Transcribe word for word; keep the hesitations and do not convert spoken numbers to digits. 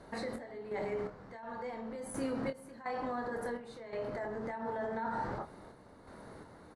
झालेली आहेत. त्यामध्ये M P S C U P S C हा एक महत्त्वाचा विषय आहे की त्या त्या मुलांना